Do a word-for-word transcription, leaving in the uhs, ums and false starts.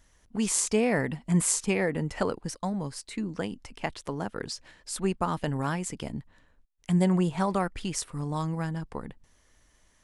We stared and stared until it was almost too late to catch the levers, sweep off and rise again, and then we held our peace for a long run upward.